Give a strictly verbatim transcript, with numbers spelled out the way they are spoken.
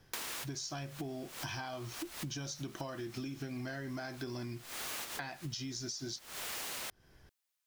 disciple have just departed, leaving Mary Magdalene at Jesus's